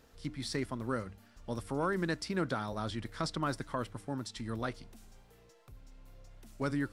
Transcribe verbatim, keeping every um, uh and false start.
keep you safe on the road, while the Ferrari Manettino dial allows you to customize the car's performance to your liking. Whether you're